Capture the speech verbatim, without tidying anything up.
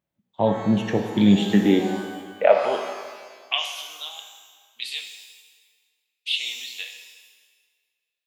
Halkımız çok bilinçli değil. Ya bu aslında bizim şeyimiz de